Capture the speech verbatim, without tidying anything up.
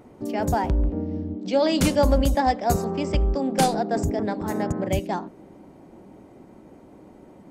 capai. Jolie juga meminta hak asuh fisik tunggal atas keenam anak mereka.